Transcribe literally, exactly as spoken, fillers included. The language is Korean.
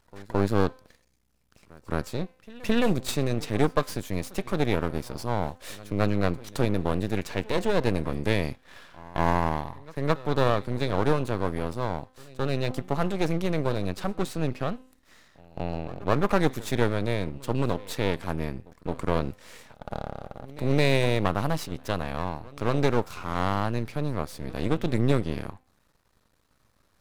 거기서 뭐라지? 필름 붙이는 재료 박스 중에 스티커들이 여러 개 있어서 중간중간 붙어있는 먼지들을 잘 떼줘야 되는 건데 아 생각보다 굉장히 어려운 작업이어서 저는 그냥 기포 한두 개 생기는 거는 그냥 참고 쓰는 편? 어, 완벽하게 붙이려면은 전문 업체에 가는 뭐 그런 어, 동네마다 하나씩 있잖아요. 그런 데로 가는 편인 것 같습니다. 이것도 능력이에요.